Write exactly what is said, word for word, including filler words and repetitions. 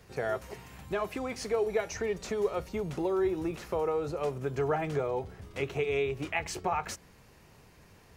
Tara. Now, a few weeks ago, we got treated to a few blurry leaked photos of the Durango, aka the Xbox